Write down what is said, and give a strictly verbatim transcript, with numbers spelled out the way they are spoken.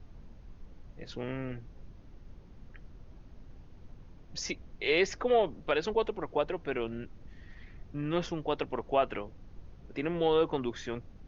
Es un... Sí, es como... Parece un cuatro por cuatro, pero no es un cuatro por cuatro. Tiene un modo de conducción